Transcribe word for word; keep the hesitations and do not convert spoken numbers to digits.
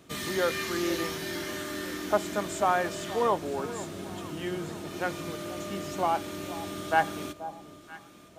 We are creating custom-sized spoil boards to use in conjunction with T-slot vacuum.